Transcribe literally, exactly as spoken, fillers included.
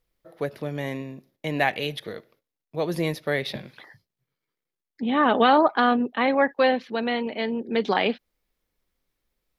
with women in that age group? What was the inspiration? Yeah, well, um, I work with women in midlife.